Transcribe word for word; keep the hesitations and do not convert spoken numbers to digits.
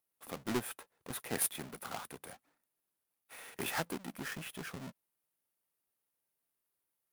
verblüfft das Kästchen betrachtete. Ich hatte die Geschichte schon